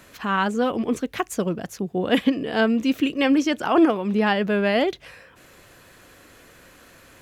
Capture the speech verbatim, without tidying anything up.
Phase, um unsere Katze rüberzuholen. Ähm, die fliegt nämlich jetzt auch noch um die halbe Welt.